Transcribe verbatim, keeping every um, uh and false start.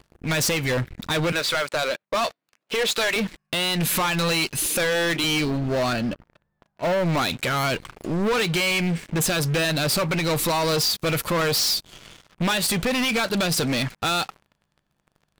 my savior. I wouldn't have survived without it. Well, here's thirty. And finally, thirty-one. Oh my god. What a game this has been. I was hoping to go flawless, but of course, my stupidity got the best of me. Uh,